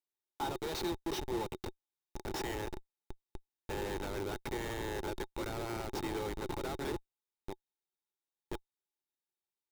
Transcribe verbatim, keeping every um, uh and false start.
Para mí ha sido un curso muy bonito. Sí, eh, la verdad que la temporada ha sido inmejorable.